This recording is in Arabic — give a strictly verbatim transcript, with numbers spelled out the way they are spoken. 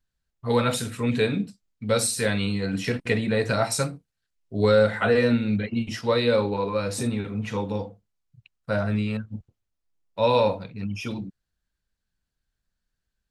هو نفس الفرونت اند، بس يعني الشركه دي لقيتها احسن، وحاليا بقيت شويه وابقى سينيور ان شاء الله. فيعني اه يعني شغل.